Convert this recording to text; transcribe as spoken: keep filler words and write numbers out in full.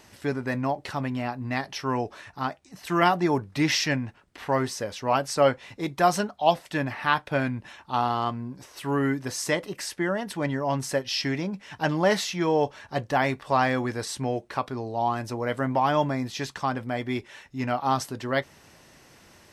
feel that they're not coming out natural uh, throughout the audition process, right? So it doesn't often happen um, through the set experience when you're on set shooting, unless you're a day player with a small couple of lines or whatever. And by all means, just kind of maybe, you know, ask the director,